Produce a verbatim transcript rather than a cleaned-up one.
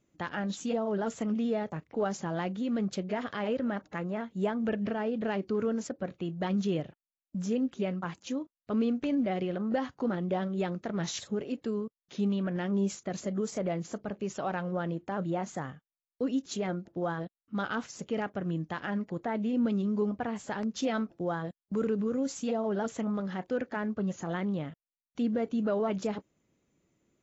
Taan Xiao Laseng dia tak kuasa lagi mencegah air matanya yang berderai-derai turun seperti banjir. Jin Qian Pacu, pemimpin dari lembah kumandang yang termasyhur itu, kini menangis terseduh dan seperti seorang wanita biasa. Ui Ciampua, maaf sekira permintaanku tadi menyinggung perasaan Ciampua, buru-buru Xiao Laseng menghaturkan penyesalannya. Tiba-tiba wajah